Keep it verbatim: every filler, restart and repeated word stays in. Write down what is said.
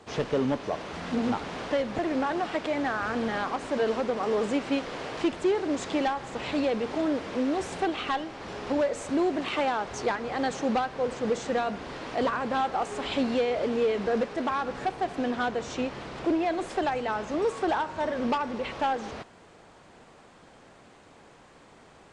بشكل مطلق. نعم. طيب دربي، مع انه حكينا عن عصر الهضم الوظيفي، في كثير مشكلات صحيه بيكون نصف الحل هو اسلوب الحياه، يعني انا شو باكل، شو بشرب، العادات الصحيه اللي بتبعها بتخفف من هذا الشيء، تكون هي نصف العلاج، والنصف الاخر البعض بيحتاج